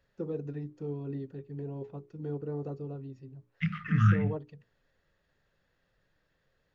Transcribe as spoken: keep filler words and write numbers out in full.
per dritto lì perché mi ero fatto, mi ero prenotato la visita. Ho visto qualche